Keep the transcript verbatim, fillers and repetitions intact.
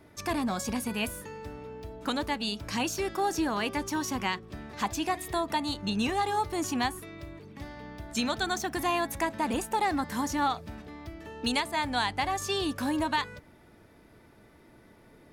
市からのお知らせです。この度改修工事を終えた庁舎がはちがつとおかにリニューアルオープンします。地元の食材を使ったレストランも登場。皆さんの新しい憩いの場、